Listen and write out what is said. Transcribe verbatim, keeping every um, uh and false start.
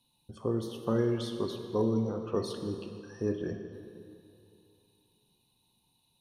A forest fire was blowing across Lake Erie.